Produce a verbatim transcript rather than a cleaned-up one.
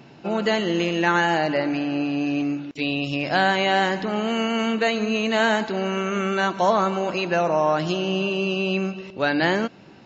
هدى للعالمين فيه آيات بينات مقام إبراهيم ومن